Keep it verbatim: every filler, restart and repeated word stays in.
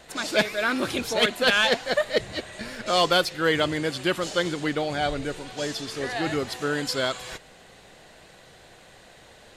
It's my favorite. I'm looking forward to that. Oh, that's great. I mean, it's different things that we don't have in different places, so it's good to experience that.